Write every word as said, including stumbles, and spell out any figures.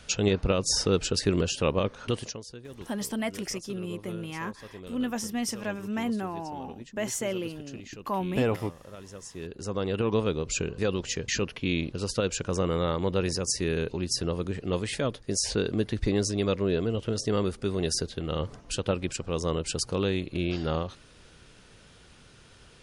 Θα είναι στο Netflix εκείνη η ταινία, που είναι βασισμένη σε βραβευμένο best-selling κόμικ. Zadania drogowego przy wiadukcie. Środki zostały przekazane na modernizację ulicy Nowy, Nowy Świat, więc my tych pieniędzy nie marnujemy, natomiast nie mamy wpływu niestety na przetargi przeprowadzane przez kolej i na